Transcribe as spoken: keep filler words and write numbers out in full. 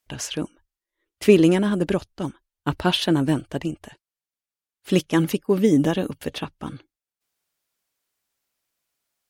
rum. Tvillingarna hade bråttom. Apaccherna väntade inte. Flickan fick gå vidare upp för trappan.